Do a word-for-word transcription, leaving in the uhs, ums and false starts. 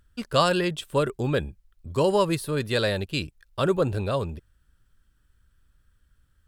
College for women Goa విశ్వవిద్యాలయానికి అనుబంధంగా ఉంది.